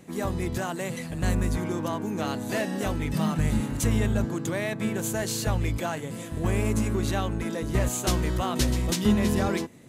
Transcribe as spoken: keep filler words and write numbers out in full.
ရောက်နေတာလဲအနိုင်မယူလို့ပါဘူးငါလက်မြောက်နေပါမယ်ချစ်ရဲ့လက်ကိုတွဲပြီးတော့ဆက်ရှောင်းနေကြရဲ့ဝဲကြီးကိုရောက်နေလဲရက်ဆောင်နေပါမယ်အမြင်နဲ့ကြား